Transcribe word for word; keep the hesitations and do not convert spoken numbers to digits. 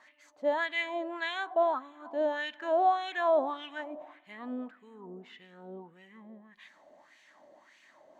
standing there by that good old way, and who shall win?